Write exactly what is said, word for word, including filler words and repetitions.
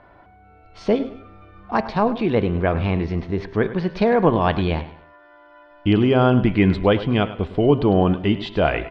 See? I told you letting Rohandas into this group was a terrible idea. Ilian begins waking up before dawn each day,